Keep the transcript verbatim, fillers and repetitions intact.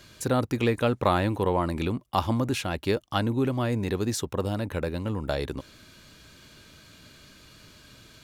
മത്സരാർത്ഥികളേക്കാൾ പ്രായം കുറവാണെങ്കിലും അഹമ്മദ് ഷായ്ക്ക് അനുകൂലമായ നിരവധി സുപ്രധാന ഘടകങ്ങൾ ഉണ്ടായിരുന്നു.